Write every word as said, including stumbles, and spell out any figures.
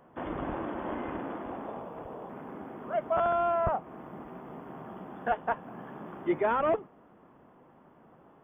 You got him?